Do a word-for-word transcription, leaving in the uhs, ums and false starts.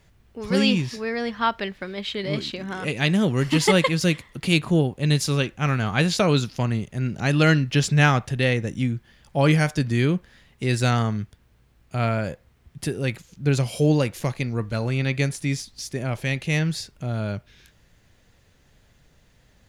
We're Please. really, we're really hopping from issue to issue, huh? I know. We're just like, it was like, okay, cool. And it's like, I don't know. I just thought it was funny. And I learned just now today that you, all you have to do is, um, uh, to like, there's a whole like fucking rebellion against these uh, fan cams. Uh,